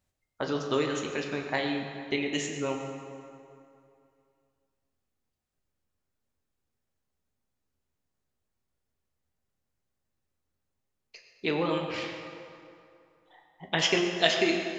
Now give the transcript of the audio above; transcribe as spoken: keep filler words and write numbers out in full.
Fazer os dois, assim, pra experimentar e ter minha decisão. Eu amo. Acho que, acho que